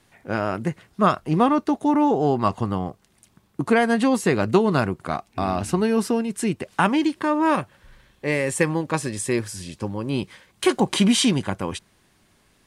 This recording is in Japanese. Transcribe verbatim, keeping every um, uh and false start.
で、まあ、今のところ、まあ、このウクライナ情勢がどうなるか、うん、あその予想についてアメリカは、えー、専門家筋政府筋ともに結構厳しい見方をして